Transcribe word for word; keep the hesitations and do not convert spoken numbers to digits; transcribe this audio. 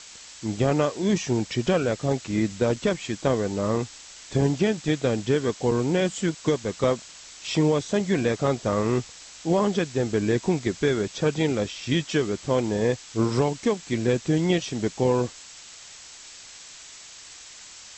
Yana Ushun Chita Lakanki, the Japshi Tavenang, Tengen Titan Jebe Coronesu Gobekap, Shinwa Sangu Lakantang, Wanja Dembe Lekungi Bebe charging la Shi Jebetone, Rokyok Giletu Nyeshimbe Kor.